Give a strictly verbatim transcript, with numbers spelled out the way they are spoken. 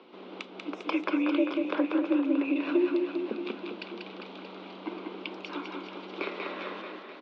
It's decorated, it's perfectly beautiful.